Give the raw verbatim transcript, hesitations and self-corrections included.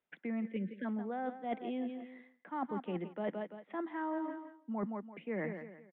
experiencing some love that is complicated, but somehow more more pure.